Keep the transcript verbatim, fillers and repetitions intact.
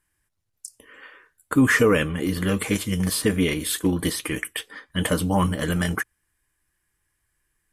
Koosharem is located in the Sevier School District and has one elementary.